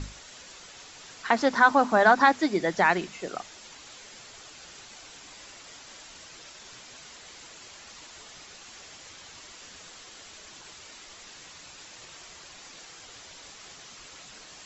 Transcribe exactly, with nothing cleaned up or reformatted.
还是他会回到他自己的家里去了？